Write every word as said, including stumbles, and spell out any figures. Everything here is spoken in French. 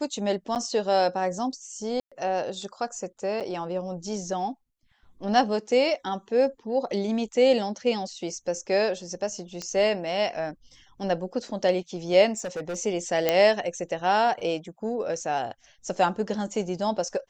coup, tu mets le point sur, euh, par exemple, si, euh, je crois que c'était il y a environ dix ans, on a voté un peu pour limiter l'entrée en Suisse parce que, je ne sais pas si tu sais, mais euh, on a beaucoup de frontaliers qui viennent, ça fait baisser les salaires, et cetera. Et du coup, euh, ça, ça fait un peu grincer des dents parce que